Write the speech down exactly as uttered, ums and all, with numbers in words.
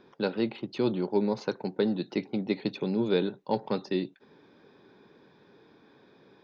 La réécriture du roman s'accompagne de techniques d'écriture nouvelles, empruntées